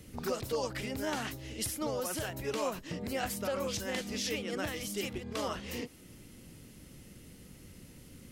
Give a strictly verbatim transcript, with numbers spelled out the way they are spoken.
Глоток вина и снова за перо. Неосторожное движение, на листе пятно.